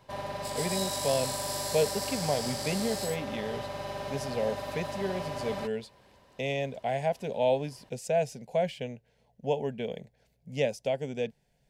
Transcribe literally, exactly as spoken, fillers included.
Everything was fun, but let's keep in mind, we've been here for eight years. This is our fifth year as exhibitors, and I have to always assess and question what we're doing. Yes, Dock of the Dead